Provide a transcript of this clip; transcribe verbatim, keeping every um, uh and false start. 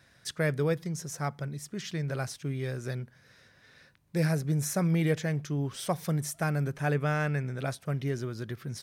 describe the way things has happened, especially in the last two years. And there has been some media trying to soften its stand on the Taliban, and in the last twenty years, there was a different